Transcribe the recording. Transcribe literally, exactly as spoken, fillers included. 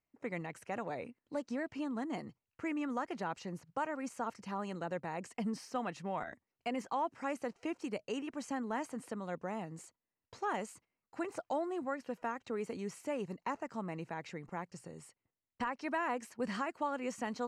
for your next getaway, like European linen, premium luggage options, buttery soft Italian leather bags, and so much more. And is all priced at fifty to eighty percent less than similar brands. Plus, Quince only works with factories that use safe and ethical manufacturing practices. Pack your bags with high-quality essentials